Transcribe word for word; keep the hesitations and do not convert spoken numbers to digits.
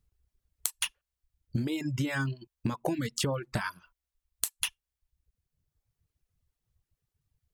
Min dyang ma kome col tar.